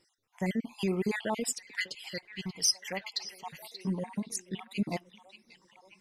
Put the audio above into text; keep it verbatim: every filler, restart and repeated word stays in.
Then he realized that he had been distracted for a few moments looking at